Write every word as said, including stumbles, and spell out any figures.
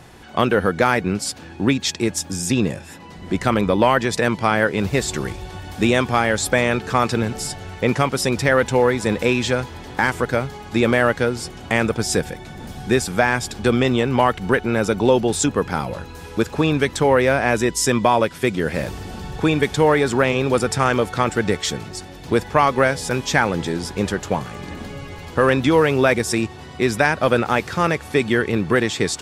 under her guidance, reached its zenith, becoming the largest empire in history. The empire spanned continents, encompassing territories in Asia, Africa, the Americas, and the Pacific. This vast dominion marked Britain as a global superpower, with Queen Victoria as its symbolic figurehead. Queen Victoria's reign was a time of contradictions, with progress and challenges intertwined. Her enduring legacy is that of an iconic figure in British history.